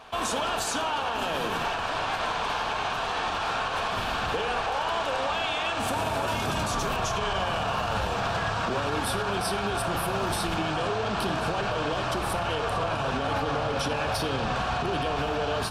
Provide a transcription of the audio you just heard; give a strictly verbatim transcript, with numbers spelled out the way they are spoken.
Left side. And all the way in for a Ravens touchdown. Well, we've certainly seen this before, C D. No one can quite electrify a crowd like Lamar Jackson. Really don't know what else